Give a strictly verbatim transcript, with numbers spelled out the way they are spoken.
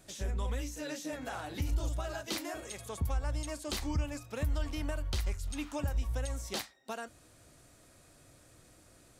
No me dice leyenda, listos paladiner. Estos paladines oscuros les prendo el dimmer. Explico la diferencia para...